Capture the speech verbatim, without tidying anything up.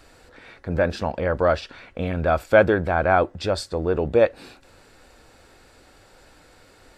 conventional airbrush, and uh, feathered that out just a little bit.